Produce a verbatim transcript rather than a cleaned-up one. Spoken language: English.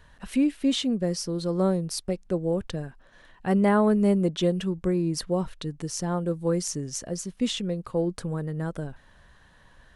A few fishing vessels alone specked the water, and now and then the gentle breeze wafted the sound of voices as the fishermen called to one another.